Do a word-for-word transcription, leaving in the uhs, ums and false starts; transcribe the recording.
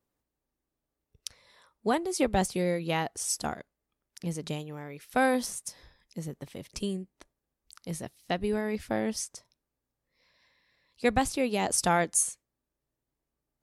When does your best year yet start? Is it January first? Is it the fifteenth? Is it February first? Your best year yet starts